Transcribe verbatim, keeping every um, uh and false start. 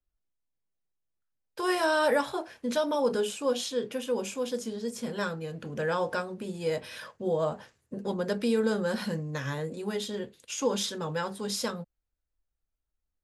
对啊，然后你知道吗？我的硕士就是我硕士其实是前两年读的，然后我刚毕业，我我们的毕业论文很难，因为是硕士嘛，我们要做项